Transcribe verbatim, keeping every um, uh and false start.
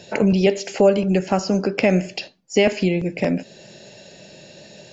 um die jetzt vorliegende Fassung gekämpft, sehr viel gekämpft.